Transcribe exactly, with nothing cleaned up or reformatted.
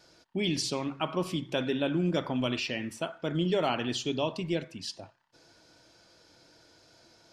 Wilson approfitta della lunga convalescenza per migliorare le sue doti di artista.